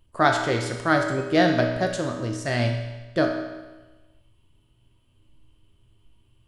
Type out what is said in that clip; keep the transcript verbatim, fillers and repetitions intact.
Crossjay surprised him again by petulantly saying, "Don't."